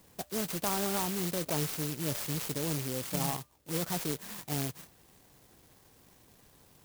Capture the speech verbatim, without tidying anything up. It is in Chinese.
又直到又要面对关系有情绪的问题的时候，我又开始，呃，